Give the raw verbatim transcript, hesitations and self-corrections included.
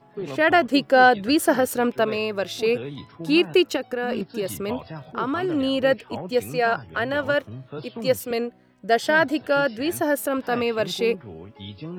षडधिक-द्विसहस्रं तमे वर्षे कीर्तिचक्र इत्यस्मिन् अमल् नीरद् इत्यस्य अनवर् इत्यस्मिन् दशाधिक-द्विसहस्रं तमे वर्षे